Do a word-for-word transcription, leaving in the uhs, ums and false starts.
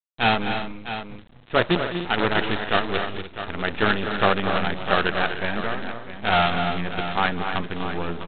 Um, um, so I think I would actually start with, with kind of my journey starting when I started at Vanguard. Um, at the time, the company was